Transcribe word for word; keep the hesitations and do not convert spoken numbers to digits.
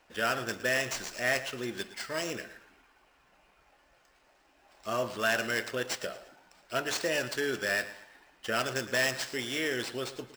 Jonathan Banks is actually the trainer of Vladimir Klitschko. Understand, too, that Jonathan Banks for years was the